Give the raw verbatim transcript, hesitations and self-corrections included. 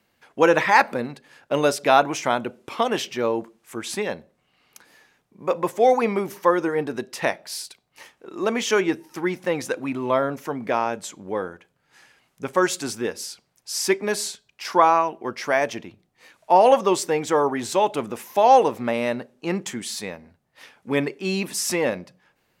what had happened unless God was trying to punish Job for sin. But before we move further into the text, let me show you three things that we learn from God's Word. The first is this: sickness, trial, or tragedy. All of those things are a result of the fall of man into sin. When Eve sinned,